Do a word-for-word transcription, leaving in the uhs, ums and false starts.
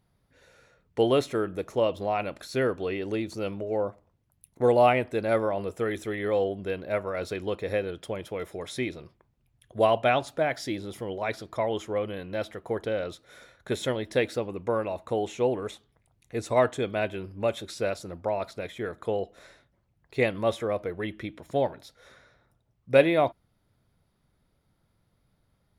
bolstered the club's lineup considerably. It leaves them more reliant than ever on the thirty-three-year-old than ever as they look ahead to the twenty twenty-four season. While bounce-back seasons from the likes of Carlos Rodon and Nestor Cortez could certainly take some of the burn off Cole's shoulders, it's hard to imagine much success in the Bronx next year if Cole can't muster up a repeat performance. Betting on